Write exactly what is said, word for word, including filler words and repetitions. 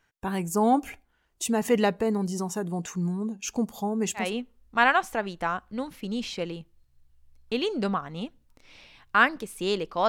Par exemple, tu m'as fait de la peine en disant ça devant tout le monde, je comprends, mais je pense... Okay. Ma la nostra vita non finisce lì. E l'indomani, anche se le cose